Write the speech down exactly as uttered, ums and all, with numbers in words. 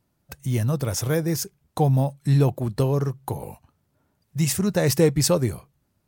y en otras redes como Locutor Co. Disfruta este episodio.